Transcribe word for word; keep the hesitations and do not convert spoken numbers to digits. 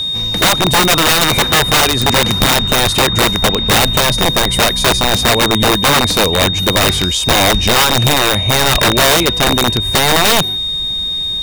Welcome to another round of the Football Fridays in Georgia podcast here at Georgia Public Broadcasting. Thanks for accessing us however you're doing so, large device or small. John here, Hannah away, attending to family.